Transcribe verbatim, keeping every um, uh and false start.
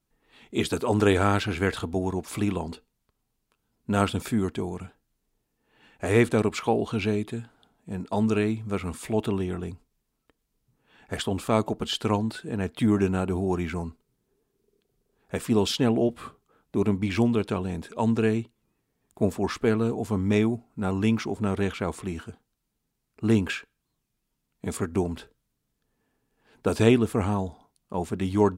is dat André Hazes werd geboren op Vlieland, naast een vuurtoren. Hij heeft daar op school gezeten en André was een vlotte leerling. Hij stond vaak op het strand en hij tuurde naar de horizon. Hij viel al snel op door een bijzonder talent. André kon voorspellen of een meeuw naar links of naar rechts zou vliegen. Links. En verdomd. Dat hele verhaal over de Jordaan